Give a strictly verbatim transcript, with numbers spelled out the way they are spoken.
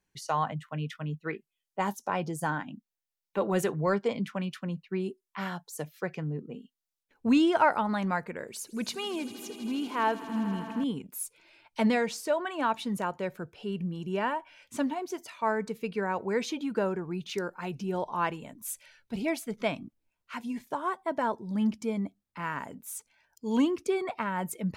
we saw in twenty twenty-three. That's by design. But was it worth it in twenty twenty-three? Abso-frickin-lutely. We are online marketers, which means we have unique needs. And there are so many options out there for paid media. Sometimes it's hard to figure out where should you go to reach your ideal audience. But here's the thing. Have you thought about LinkedIn ads? LinkedIn ads empower